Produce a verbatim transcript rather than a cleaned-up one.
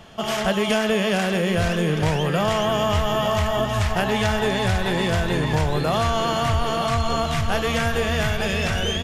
Ali Ali Ali Ali Mola, Ali Ali Ali Ali Mola, Ali Ali Ali Ali